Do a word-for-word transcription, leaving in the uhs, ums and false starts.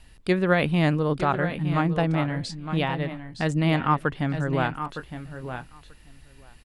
Give the right hand, little Give daughter, right and hand, mind thy manners, he added, as Nan offered him her left.